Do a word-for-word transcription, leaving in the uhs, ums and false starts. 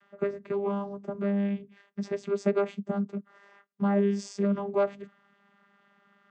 Uma coisa que eu amo também, não sei se você gosta tanto, mas eu não gosto de